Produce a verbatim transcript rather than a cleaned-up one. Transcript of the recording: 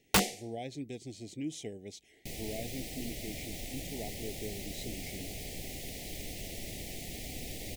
Verizon Business's new service, Verizon Communications Interoperability Solution.